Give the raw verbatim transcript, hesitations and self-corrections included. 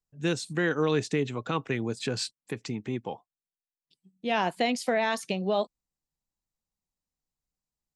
this very early stage of a company with just fifteen people? Yeah, thanks for asking. Well,